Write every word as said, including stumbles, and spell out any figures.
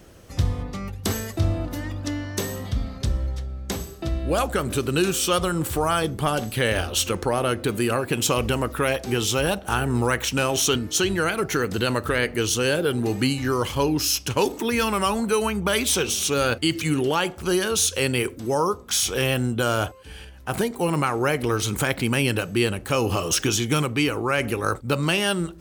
Welcome to the new Southern Fried Podcast, a product of the Arkansas Democrat Gazette. I'm Rex Nelson, senior editor of the Democrat Gazette, and will be your host, hopefully on an ongoing basis. Uh, if you like this and it works, and uh, I think one of my regulars, in fact, he may end up being a co-host because he's going to be a regular. The man